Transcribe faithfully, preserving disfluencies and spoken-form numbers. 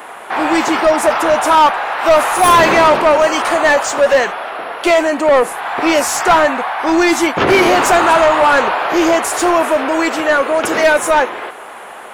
Luigi goes up to the top. The flying elbow, and he connects with it. Ganondorf, he is stunned. Luigi, he hits another one. He hits two of them. Luigi now going to the outside.